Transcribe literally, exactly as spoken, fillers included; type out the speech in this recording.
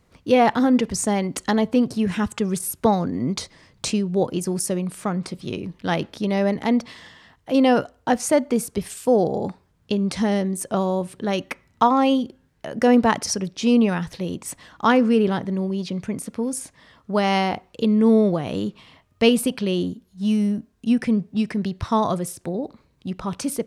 Yeah, one hundred percent. And I think you have to respond to what is also in front of you. Like, you know, and, and, you know, I've said this before in terms of like, I, going back to sort of junior athletes, I really like the Norwegian principles, where in Norway, basically you, you can, you can be part of a sport, you participate